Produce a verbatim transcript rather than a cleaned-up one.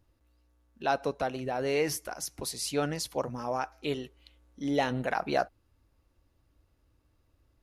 La totalidad de estas posesiones formaba el landgraviato.